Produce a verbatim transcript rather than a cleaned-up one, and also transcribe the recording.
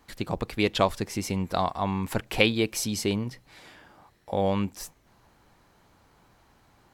richtig runtergewirtschaftet sind, am Verkehren sind. Und